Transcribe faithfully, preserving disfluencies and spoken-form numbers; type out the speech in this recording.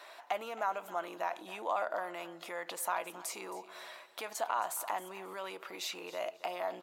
Any amount of money that you are earning, you're deciding to give to us, and we really appreciate it. And